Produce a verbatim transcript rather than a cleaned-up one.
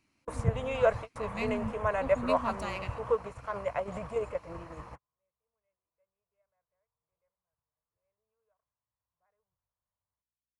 si li ñu yor ci dinañ ci mën a def loo xam ne ku ko gis xam ne ay liggéeykat ngi nii